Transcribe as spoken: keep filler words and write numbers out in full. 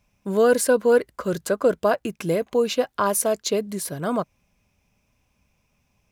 वर्सभर खर्च करपा इतलेय पयशे आसात शें दिसना म्हाका.